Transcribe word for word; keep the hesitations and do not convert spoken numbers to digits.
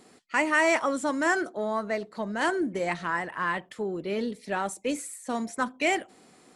Hei, hei alle sammen, og velkommen. Det her er Toril fra Spiss som snakker.